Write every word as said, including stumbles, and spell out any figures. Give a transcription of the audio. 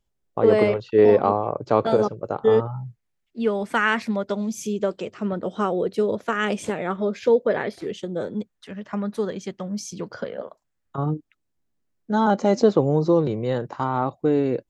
啊，也不用对，去我啊教课什么的啊。有发什么东西的给他们的话，我就发一下，然后收回来学生的那，就是他们做的一些东西就可以了。啊，那在这种工作里面，他会